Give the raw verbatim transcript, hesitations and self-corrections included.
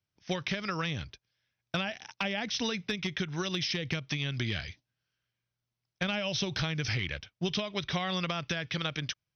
for Kevin Durant. And I, I actually think it could really shake up the N B A. And I also kind of hate it. We'll talk with Carlin about that coming up in